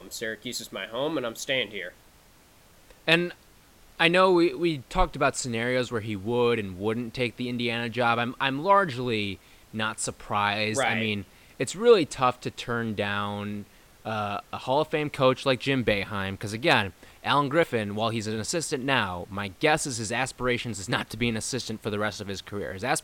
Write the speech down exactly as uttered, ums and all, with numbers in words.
Syracuse is my home, and I'm staying here. And I know we, we talked about scenarios where he would and wouldn't take the Indiana job. I'm I'm largely not surprised. Right. I mean, it's really tough to turn down uh, a Hall of Fame coach like Jim Boeheim because, again, Alan Griffin, while he's an assistant now, my guess is his aspirations is not to be an assistant for the rest of his career. His asp-